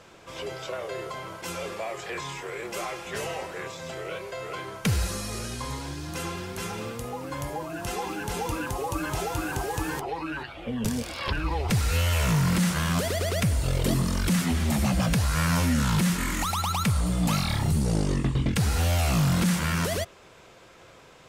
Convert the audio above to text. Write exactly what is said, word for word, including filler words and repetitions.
To tell you about history, about your history.